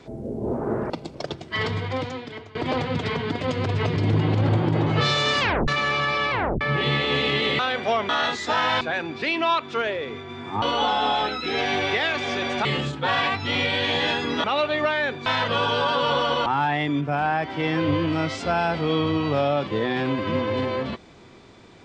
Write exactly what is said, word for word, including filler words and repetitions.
Time for Massage and Gene Autry. Yes, it's time. He's back in Melody Ranch. I'm back in the saddle again.